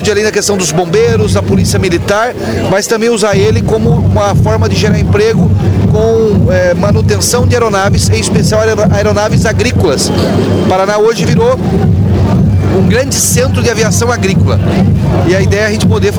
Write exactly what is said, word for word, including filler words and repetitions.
Ali na questão dos bombeiros, da polícia militar, mas também usar ele como uma forma de gerar emprego com é, manutenção de aeronaves, em especial aeronaves agrícolas. Paraná hoje virou um grande centro de aviação agrícola e a ideia é a gente poder